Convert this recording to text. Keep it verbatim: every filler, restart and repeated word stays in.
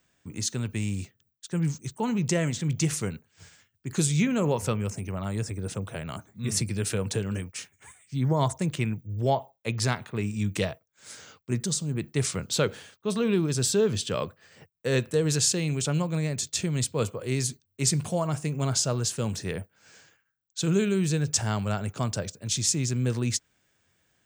it's going to be it's going to be it's going to be daring. It's going to be different because you know what film you're thinking right now. You're thinking of the film K nine. Mm. You're thinking of the film Turner and Hooch. You are thinking what exactly you get, but it does something a bit different. So because Lulu is a service dog, uh, there is a scene which I'm not going to get into too many spoilers, but it is it's important I think when I sell this film to you. So Lulu's in a town without any context, and she sees a Middle East.